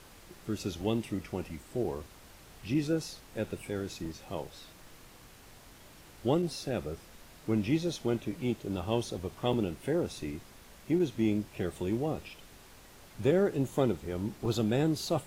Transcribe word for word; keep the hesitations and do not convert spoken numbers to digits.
Verses one through twenty-four, Jesus at the Pharisee's house. One Sabbath, when Jesus went to eat in the house of a prominent Pharisee, he was being carefully watched. There in front of him was a man suffering